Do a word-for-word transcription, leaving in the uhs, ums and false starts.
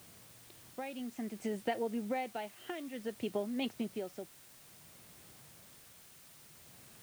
Writing sentences that will be read by hundreds of people makes me feel so